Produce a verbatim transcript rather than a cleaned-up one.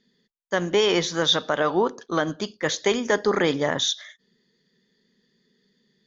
També és desaparegut l'antic castell de Torrelles.